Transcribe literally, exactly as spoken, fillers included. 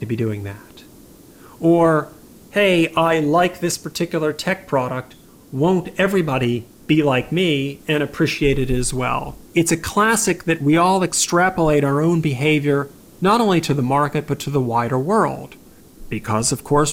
to be doing that. Or, hey, I like this particular tech product. Won't everybody be like me and appreciate it as well? It's a classic that we all extrapolate our own behavior not only to the market but to the wider world. Because, of course,